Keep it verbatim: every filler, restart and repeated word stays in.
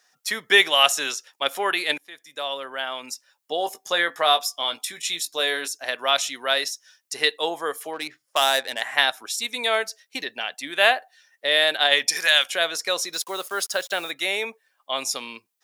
Two big losses, my forty and fifty dollars rounds, both player props on two Chiefs players. I had Rashee Rice to hit over forty-five and a half receiving yards. He did not do that. And I did have Travis Kelce to score the first touchdown of the game on some